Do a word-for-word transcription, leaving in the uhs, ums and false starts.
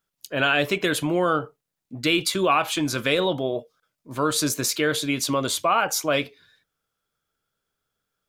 And I think there's more day two options available versus the scarcity at some other spots. Like,